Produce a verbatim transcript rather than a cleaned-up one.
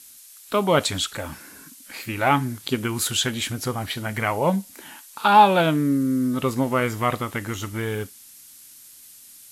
To była ciężka chwila, kiedy usłyszeliśmy, co nam się nagrało, ale rozmowa jest warta tego, żeby